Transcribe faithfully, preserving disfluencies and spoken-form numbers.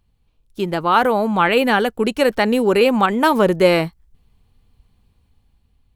இந்த வாரம் மழைனால குடிக்கிற தண்ணி ஒரே மண்ணா வருதே.